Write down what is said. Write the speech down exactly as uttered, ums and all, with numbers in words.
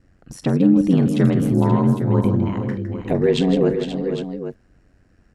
starting with the instrument's long wooden neck, originally with